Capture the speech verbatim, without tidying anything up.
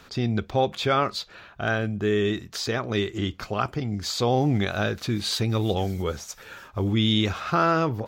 in the pop charts, and uh, certainly a clapping song uh, to sing along with. Uh, we have